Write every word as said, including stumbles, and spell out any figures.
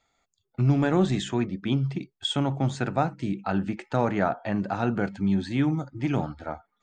Numerosi suoi dipinti sono conservati al Victoria and Albert Museum di Londra.